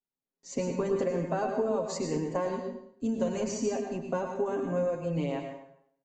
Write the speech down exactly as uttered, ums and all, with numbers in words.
Se encuentra en Papúa Occidental, Indonesia y Papúa Nueva Guinea.